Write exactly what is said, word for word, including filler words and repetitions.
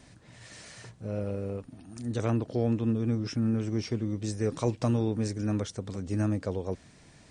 жаһандык коомдун өнүгүшүнүн өзгөчөлүгү бизде калыптануу мезгилинен баштап динамикалуу калп